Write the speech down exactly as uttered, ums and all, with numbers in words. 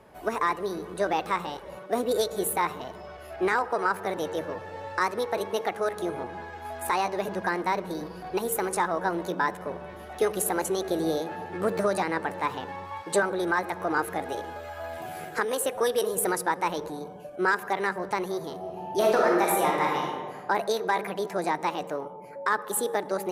वह आदमी जो बैठा है वह भी एक हिस्सा है। नाव को माफ़ कर देते हो, आदमी पर इतने कठोर क्यों हो? शायद वह दुकानदार भी नहीं समझा होगा उनकी बात को, क्योंकि समझने के लिए बुद्ध हो जाना पड़ता है जो अंगुलीमाल तक को माफ़ कर दे। हम में से कोई भी नहीं समझ पाता है कि माफ़ करना होता नहीं है, यह तो अंदर से आता है और एक बार घटित हो जाता है तो आप किसी पर दोष नहीं